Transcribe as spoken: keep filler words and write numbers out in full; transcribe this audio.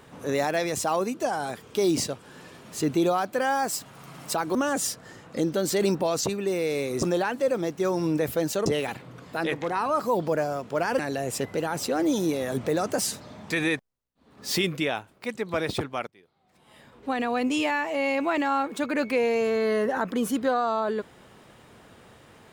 de Arabia Saudita, ¿qué hizo? Se tiró atrás, sacó más, entonces era imposible. Un delantero metió un defensor llegar, tanto por abajo o por, por arriba, la desesperación y el pelotazo. Cintia, ¿qué te pareció el partido? Bueno, buen día. Eh, bueno, yo creo que al principio